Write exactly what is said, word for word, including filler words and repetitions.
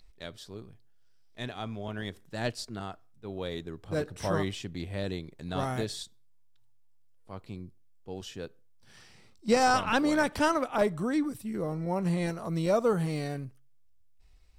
Absolutely. And I'm wondering if that's not the way the Republican that Party Trump, should be heading, and not right. this fucking bullshit. Yeah, Trump I mean, way. I kind of I agree with you on one hand. On the other hand,